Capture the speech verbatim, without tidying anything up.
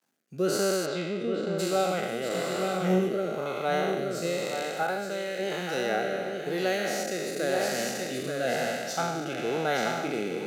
बोसोर जिगुजौ स्निजिबा मायथाइयाव मुलुग दरबारनिफ्राय मोनसे फालांगियारि हानजाया रिलायेन्स टेक्सटाइल्सनि दिहुननाय सानगुथिखौ नायनो फैदोंमोन।